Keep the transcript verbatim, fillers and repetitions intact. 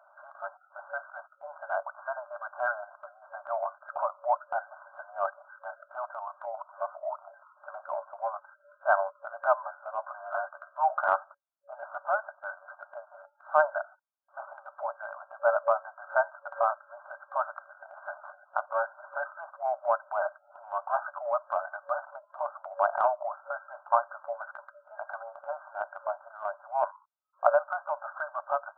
That which many libertarians believe they don't, quote, what matters in the audience, that the Kyoto reforms are forces to make also one of the channels that the government are not really allowed to be broadcast, and the supposedly used to be China. This is the point that it was developed by the Defense Advanced Research Project in the seventies, and both the Socialist World Wide Web using a graphical web browser both made possible by Al Gore's Socialist High Performance Computing and Communication Act of nineteen ninety-one. I then pressed on the Free Republic